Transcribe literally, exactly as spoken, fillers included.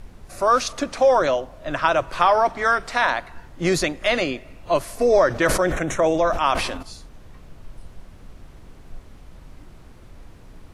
First tutorial on how to power up your attack using any of four different controller options.